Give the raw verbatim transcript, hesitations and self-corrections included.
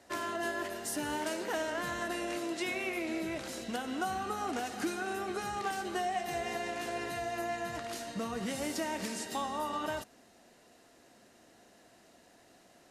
사랑하는지 난 너무나 궁금한데 너의 작은 스포라